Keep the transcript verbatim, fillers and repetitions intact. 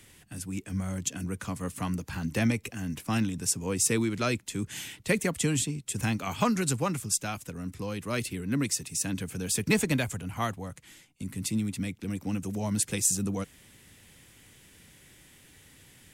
as we emerge and recover from the pandemic. And finally, the Savoy say we would like to take the opportunity to thank our hundreds of wonderful staff that are employed right here in Limerick City Centre for their significant effort and hard work in continuing to make Limerick one of the warmest places in the world.